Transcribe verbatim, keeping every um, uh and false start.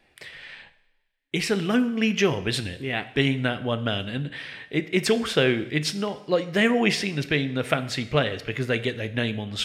It's a lonely job, isn't it? Yeah. Being that one man. And it, it's also, it's not like, they're always seen as being the fancy players because they get their name on the